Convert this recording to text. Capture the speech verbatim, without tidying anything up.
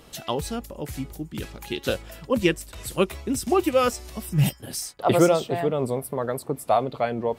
außerhalb auf die Probierpakete. Und jetzt zurück ins Multiverse of Madness. Ich würde, ich würde ansonsten mal ganz kurz damit reindroppen.